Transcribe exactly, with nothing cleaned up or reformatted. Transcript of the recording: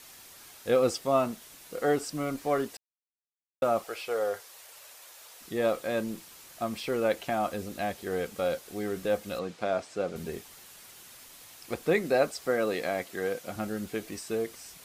It was fun. The Earth's Moon forty-two uh, for sure. Yeah, and I'm sure that count isn't accurate, but we were definitely past seventy. I think that's fairly accurate, one hundred fifty-six.